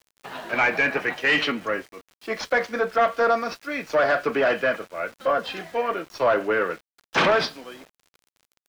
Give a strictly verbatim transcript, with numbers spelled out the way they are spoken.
An identification bracelet. She expects me to drop dead on the street, so I have to be identified. But she bought it, so I wear it. Personally,